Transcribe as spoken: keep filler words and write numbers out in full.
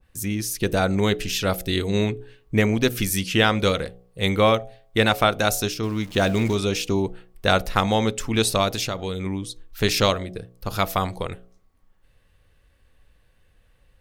زیست که در نوع پیشرفته اون نمود فیزیکی هم داره. انگار یه نفر دستش رو روی گلوم گذاشته و در تمام طول ساعت شبانه روز فشار میده تا خفم کنه.